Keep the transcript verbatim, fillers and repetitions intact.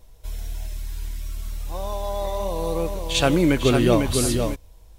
شمیم گلیاه